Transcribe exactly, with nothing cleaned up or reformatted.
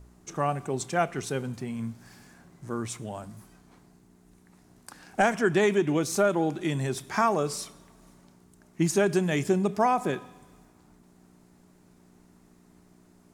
Chronicles chapter seventeen, verse one. After David was settled in his palace, he said to Nathan the prophet,